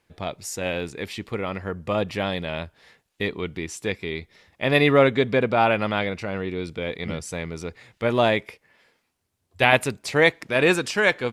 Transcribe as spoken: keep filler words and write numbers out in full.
Pup says if she put it on her vagina, it would be sticky. And then he wrote a good bit about it, and I'm not going to try and redo his bit, you know, mm. same as a... But, like, that's a trick. That is a trick of